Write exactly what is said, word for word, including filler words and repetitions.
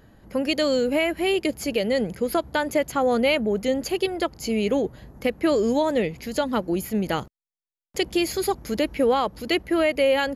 경기도의회 회의규칙에는 교섭단체 차원의 모든 책임적 지위로 대표 의원을 규정하고 있습니다. 특히 수석 부대표와 부대표에 대한